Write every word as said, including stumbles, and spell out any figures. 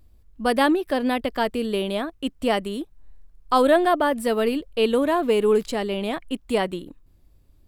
बदामी कर्नाटकातील लेण्या इत्यादी, औरंगाबादजवळील एलोरा वेरूळच्या लेण्या इत्यादी.